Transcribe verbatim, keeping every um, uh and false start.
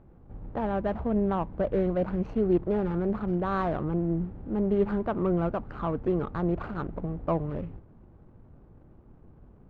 แต่เราจะทนหลอกตัวเองไปทั้งชีวิตเนี่ยนะมันทำได้เหรอมันมันดีทั้งกับมึงแล้วกับเขาจริงเหรออันนี้ถามตรงๆเลย